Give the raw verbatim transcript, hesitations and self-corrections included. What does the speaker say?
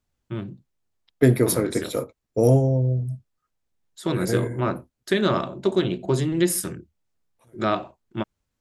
うん。勉強そうなんですよ。されてきた。おー。そうなんですよ。まへえ。あ、というのは、特に個人レッスンが、まあ